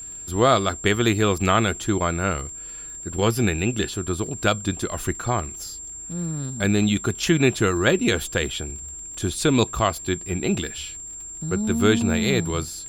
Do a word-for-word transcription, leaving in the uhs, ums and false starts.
as well, like Beverly Hills nine oh two one oh. It wasn't in English, so it was all dubbed into Afrikaans. Mm. And then you could tune into a radio station to simulcast it in English. But mm. the version they aired was